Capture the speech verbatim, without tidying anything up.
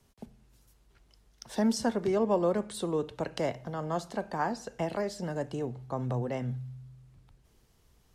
Fem servir el valor absolut perquè, en el nostre cas, erra és negatiu, com veurem.